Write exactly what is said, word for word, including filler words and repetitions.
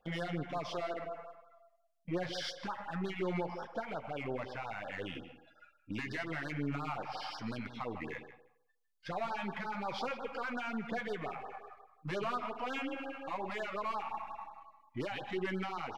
ينتصر يستعمل مختلف الوسائل لجمع الناس من حوله، سواء كان صدقا ام كذبا، بضغط او باغراء، ياتي بالناس